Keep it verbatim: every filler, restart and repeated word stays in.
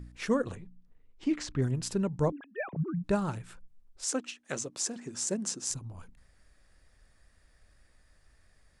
Shortly, he experienced an abrupt dive, such as upset his senses somewhat.